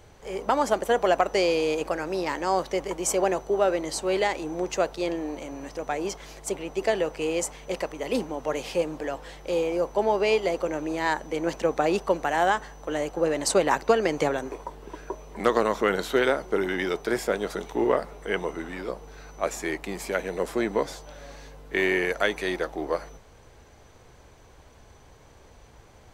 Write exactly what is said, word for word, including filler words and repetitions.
Eh, vamos a empezar por la parte de economía, ¿no? Usted dice, bueno, Cuba, Venezuela y mucho aquí en, en nuestro país se critica lo que es el capitalismo, por ejemplo. Eh, digo, ¿cómo ve la economía de nuestro país comparada con la de Cuba y Venezuela, actualmente hablando? No conozco Venezuela, pero he vivido tres años en Cuba, hemos vivido, hace quince años nos fuimos, eh, hay que ir a Cuba.